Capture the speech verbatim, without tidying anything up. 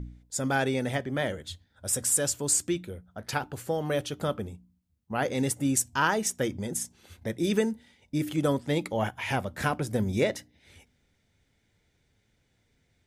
somebody in a happy marriage, a successful speaker, a top performer at your company, right? And it's these I statements that even if you don't think or have accomplished them yet,